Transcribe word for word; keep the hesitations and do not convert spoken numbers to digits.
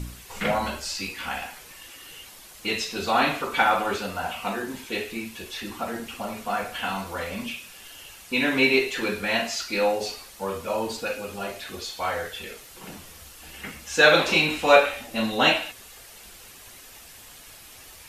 Performance Sea Kayak. It's designed for paddlers in that one hundred fifty to two hundred twenty-five pound range, intermediate to advanced skills, or those that would like to aspire to. seventeen foot in length,